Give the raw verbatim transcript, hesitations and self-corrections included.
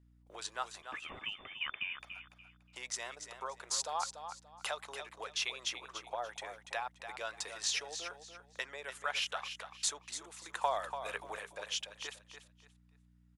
was nothing. He examined the broken stock, calculated what change he would require to adapt the gun to his shoulder, and made a fresh stock so beautifully carved that it would have fetched a fifty.